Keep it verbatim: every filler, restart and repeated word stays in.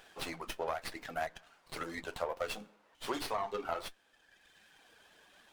which will actually connect through the television. So East Landon has